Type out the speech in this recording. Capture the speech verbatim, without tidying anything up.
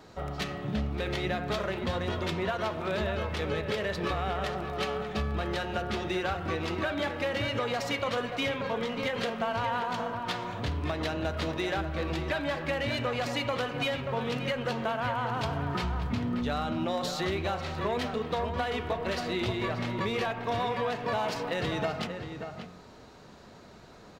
Me mira con rencor, en tus miradas veo que me quieres más. Mañana tú dirás que nunca me has querido y así todo el tiempo mintiendo estarás. Mañana tú dirás que nunca me has querido y así todo el tiempo mintiendo estarás. Ya no sigas con tu tonta hipocresía, mira cómo estás herida.